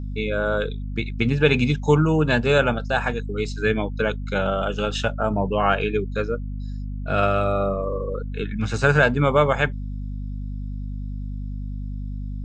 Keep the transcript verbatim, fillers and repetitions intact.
هي ب- بالنسبه للجديد كله نادرا لما تلاقي حاجه كويسه، زي ما قلت لك آه، اشغال شقه، موضوع عائلي وكذا. آه المسلسلات القديمه بقى بحب